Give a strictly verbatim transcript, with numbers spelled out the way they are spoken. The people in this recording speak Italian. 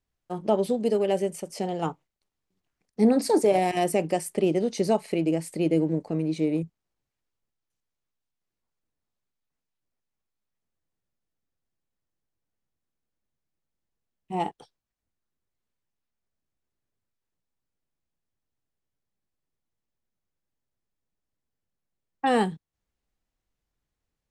dopo subito quella sensazione là. E non so se è, se è gastrite, tu ci soffri di gastrite comunque, mi dicevi. Eh, eh,